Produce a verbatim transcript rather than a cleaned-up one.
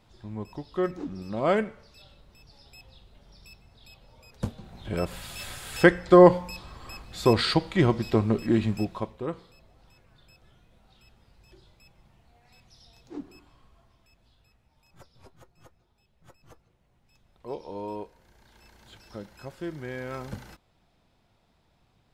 Mal gucken. Nein. Perfekto. So, Schoki habe ich doch noch irgendwo gehabt, oder? Oh oh. Ich habe keinen Kaffee mehr.